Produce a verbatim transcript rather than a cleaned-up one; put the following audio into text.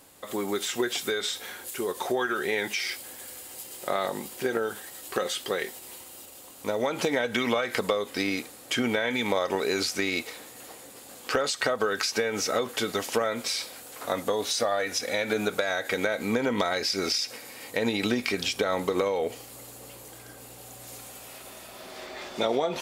We would switch this to a quarter inch um, thinner press plate. Now, one thing I do like about the two ninety model is the press cover extends out to the front on both sides and in the back, and that minimizes any leakage down below. Now, one